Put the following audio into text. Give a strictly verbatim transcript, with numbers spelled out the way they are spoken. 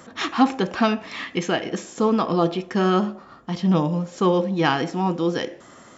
half the time it's like so not logical I don't know so ya it's one of those that